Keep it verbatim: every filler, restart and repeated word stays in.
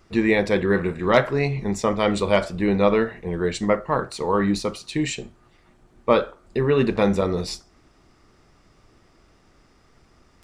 do the antiderivative directly, and sometimes you'll have to do another integration by parts or use substitution. But it really depends on this